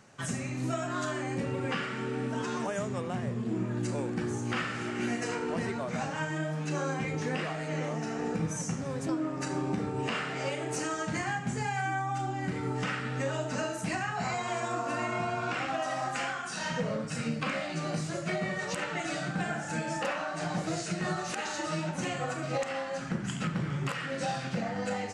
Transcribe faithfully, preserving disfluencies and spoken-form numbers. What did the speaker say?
我有個 like， 哦，我知講